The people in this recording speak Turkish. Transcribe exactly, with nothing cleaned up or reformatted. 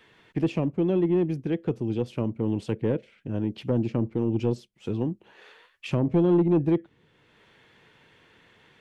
Bir de Şampiyonlar Ligi'ne biz direkt katılacağız şampiyon olursak eğer. Yani ki bence şampiyon olacağız bu sezon. Şampiyonlar Ligi'ne direkt